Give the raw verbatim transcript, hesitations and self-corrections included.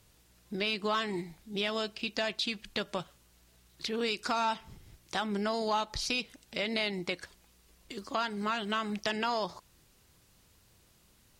Meguan, miawa kita chip topa. Tui ka, tam no wapsi, enendik. Iguan mal nam tano.